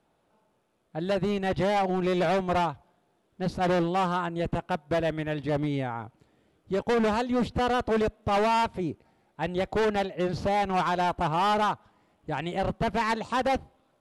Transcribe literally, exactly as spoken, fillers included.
الذين جاءوا للعمرة، نسأل الله أن يتقبل من الجميع. يقول: هل يشترط للطواف أن يكون الإنسان على طهارة؟ يعني ارتفع الحدث